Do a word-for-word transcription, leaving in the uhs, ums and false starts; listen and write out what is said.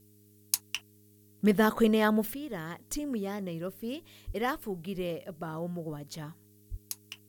Mithako-inĩ ya mũbira, timu ya Nairobi ĩrabungire bao mũgwanja.